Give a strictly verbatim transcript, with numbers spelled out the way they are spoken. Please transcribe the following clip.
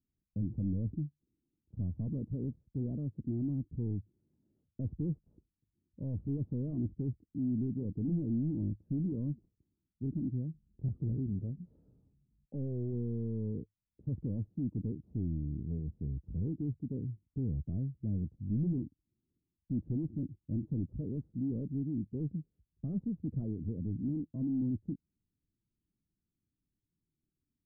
Anton Madsen fra Fagbladet tre F. Det er der set nærmere på asbest og flere sager om asbest i løbet af denne her uge, og tidligere også. Velkommen til jer. Tak skal du have. Og øh, så skal jeg også sige goddag til vores øh, tredje gæst i dag. Det er dig, Laurits Lillelund. Du er tømmersvend, ansat i tre F lige i øjeblikket i basis. Barselsvikariat her det, men om en måneds tid.